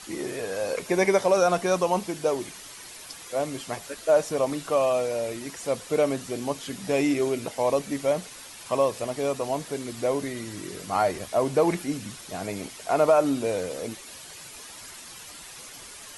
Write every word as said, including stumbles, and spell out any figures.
كده كده خلاص انا كده ضمنت الدوري، فاهم؟ مش محتاج بقى سيراميكا يكسب بيراميدز الماتش الجاي والحوارات دي، فاهم؟ خلاص انا كده ضمنت ان الدوري معايا او الدوري في ايدي، يعني انا بقى ال-